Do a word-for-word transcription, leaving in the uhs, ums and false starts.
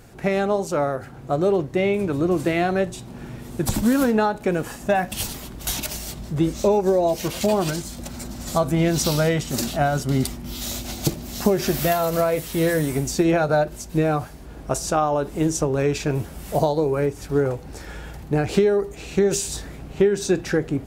Panels are a little dinged, a little damaged. It's really not going to affect the overall performance of the insulation. As we push it down right here, you can see how that's now a solid insulation all the way through. Now here, here's, here's the tricky